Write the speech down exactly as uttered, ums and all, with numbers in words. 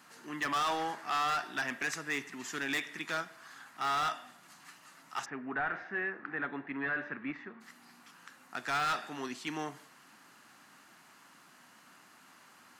un llamado a las empresas de distribución eléctrica a asegurarse de la continuidad del servicio. Acá, como dijimos,